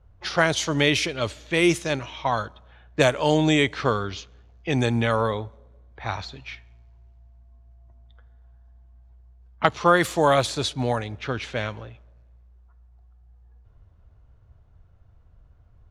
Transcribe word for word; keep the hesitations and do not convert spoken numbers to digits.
transformation of faith and heart that only occurs in the narrow passage. I pray for us this morning, church family.